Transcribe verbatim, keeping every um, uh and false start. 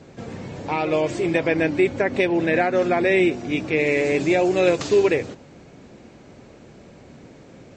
a los independentistas que vulneraron la ley y que el día uno de octubre